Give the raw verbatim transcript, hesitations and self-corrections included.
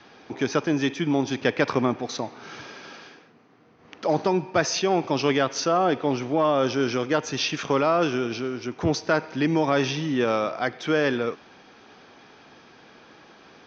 Donc certaines études montrent jusqu'à quatre-vingts pour cent. En tant que patient, quand je regarde ça et quand je vois, je, je regarde ces chiffres-là, je, je, je constate l'hémorragie euh, actuelle.